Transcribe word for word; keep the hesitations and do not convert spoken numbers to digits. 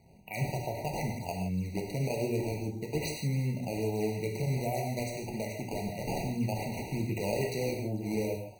einfacher fassen kann. Wir können darüber berichten, also wir können sagen, was wir zum Beispiel beim Essen, was ein Apfel bedeutet, wo wir